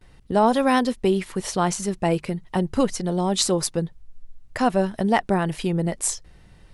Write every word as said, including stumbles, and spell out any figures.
Lard a round of beef with slices of bacon and put in a large saucepan. Cover and let brown a few minutes.